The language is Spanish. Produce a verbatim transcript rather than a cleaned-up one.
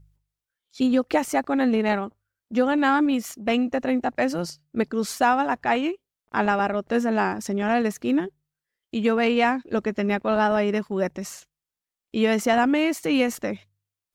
¿Y yo qué hacía con el dinero? Yo ganaba mis veinte, treinta pesos, me cruzaba la calle a la abarrotes de la señora de la esquina y yo veía lo que tenía colgado ahí de juguetes. Y yo decía, dame este y este.